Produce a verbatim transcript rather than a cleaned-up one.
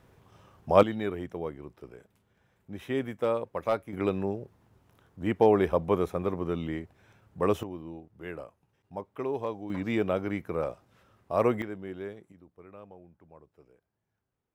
ಮಾಲಿನ್ಯರಹಿತವಾಗಿರುತ್ತದೆ. ನಿಷೇಧಿತ ಪಟಾಕಿಗಳನ್ನು ದೀಪಾವಳಿ ಹಬ್ಬದ ಸಂದರ್ಭದಲ್ಲಿ ಬಳಸುವುದು ಬೇಡ. ಮಕ್ಕಳು ಹಾಗೂ ಹಿರಿಯ ನಾಗರಿಕರ ಆರೋಗ್ಯದ ಮೇಲೆ ಇದು ಪರಿಣಾಮ ಉಂಟು ಮಾಡುತ್ತದೆ.